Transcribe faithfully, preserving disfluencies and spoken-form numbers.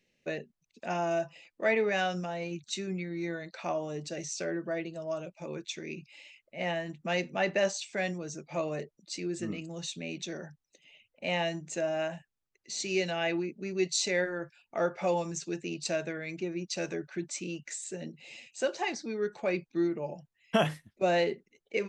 But, uh, right around my junior year in college, I started writing a lot of poetry, and my my best friend was a poet. She was an Mm. English major, and, uh, she and I, we we would share our poems with each other and give each other critiques, and sometimes we were quite brutal, but it